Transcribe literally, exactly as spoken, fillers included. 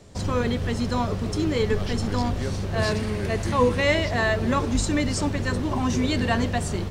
Entre les présidents Poutine et le président euh, Traoré euh, lors du sommet de Saint-Pétersbourg en juillet de l'année passée.